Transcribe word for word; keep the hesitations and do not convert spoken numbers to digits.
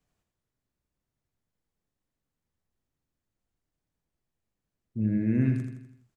อืม